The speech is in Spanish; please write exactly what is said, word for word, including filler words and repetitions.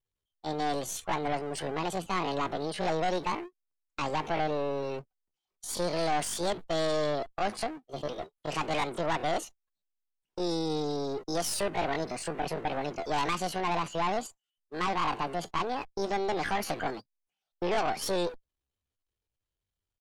en el, cuando los musulmanes estaban en la península ibérica, allá por el siglo siete ocho, es decir, fíjate lo antigua que es, y, y es súper bonito, súper, súper bonito. Y además es una de las ciudades más baratas de España y donde mejor se come. Y luego, si